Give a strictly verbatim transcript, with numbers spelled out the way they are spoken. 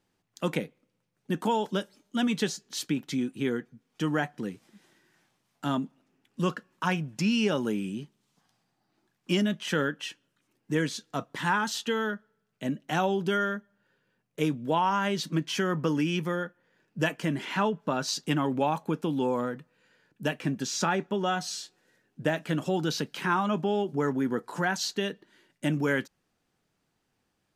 Okay, Nicole, let, let me just speak to you here directly. Um, look, ideally, in a church, there's a pastor, an elder, a wise, mature believer that can help us in our walk with the Lord, that can disciple us, that can hold us accountable where we request it and where it's